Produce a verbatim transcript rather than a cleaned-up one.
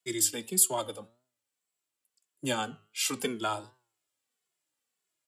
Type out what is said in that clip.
സീരീസിലേക്ക് സ്വാഗതം. ഞാൻ ശ്രുതിൻ ലാൽ.